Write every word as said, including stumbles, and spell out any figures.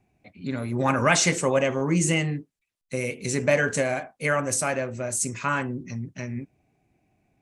you know, you want to rush it for whatever reason, is it better to err on the side of uh, simcha and, and, and